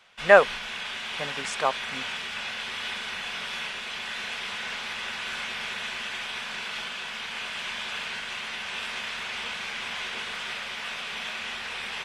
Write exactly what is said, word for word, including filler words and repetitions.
No, Kennedy stopped me.